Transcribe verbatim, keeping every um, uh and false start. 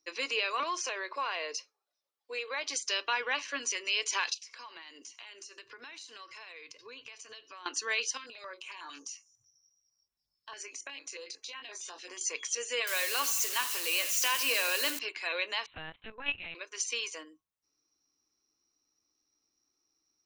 The video are also required. We register by reference in the attached comment. Enter the promotional code. We get an advance rate on your account. As expected, Genoa suffered a six to zero loss to Napoli at Stadio Olimpico in their first away game of the season.